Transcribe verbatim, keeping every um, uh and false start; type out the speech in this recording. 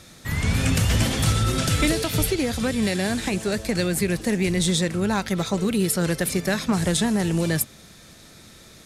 إلى تفاصيل أخبارنا الآن، حيث أكد وزير التربية نجي جلول عقب حضوره سهرة افتتاح مهرجان المناسبة